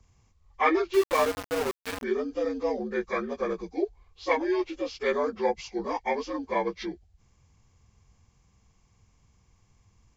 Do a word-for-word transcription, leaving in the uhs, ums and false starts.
Allergy కారణంగా వచ్చే నిరంతరంగా ఉండే కళ్ల కలకకు సమయోచిత స్టెరాయిడ్ డ్రాప్స్ కూడా అవసరం కావచ్చు.